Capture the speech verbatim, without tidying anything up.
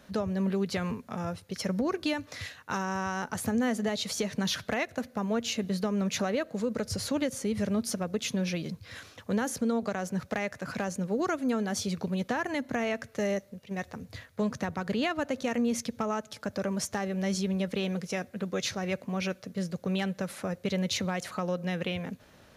бездомным людям в Петербурге. Основная задача всех наших проектов — помочь бездомному человеку выбраться с улицы и вернуться в обычную жизнь. У нас много разных проектов разного уровня. У нас есть гуманитарные проекты, например, там, пункты обогрева, такие армейские палатки, которые мы ставим на зимнее время, где любой человек может без документов переночевать в холодное время.